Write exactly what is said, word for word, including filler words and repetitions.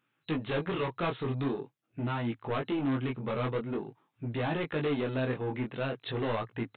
ಜಗ್ ರೊಕ್ಕ ಸುರಿದು ನಾ ಈ ಕ್ವಾಟಿ ನೋಡ್ಲಿಕ್ ಬರೋ ಬದ್ಲು ಬ್ಯಾರೆ ಕಡೆ ಎಲ್ಲಾರೆ ಹೋಗಿದ್ರ ಚಲೋ ಆಗ್ತಿತ್ತು.